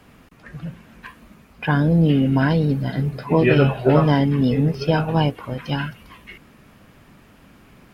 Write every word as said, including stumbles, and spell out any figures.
长女马以南托为湖南宁乡外婆家。